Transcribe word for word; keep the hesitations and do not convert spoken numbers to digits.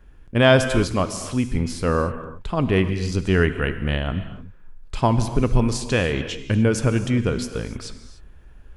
And as to his not sleeping, sir, Tom Davies is a very great man. Tom has been upon the stage and knows how to do those things.